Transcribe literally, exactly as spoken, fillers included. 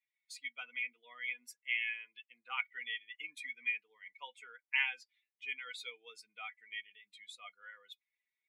rescued by the Mandalorians and indoctrinated into the Mandalorian culture, as Jyn Erso was indoctrinated into Saw Gerrera's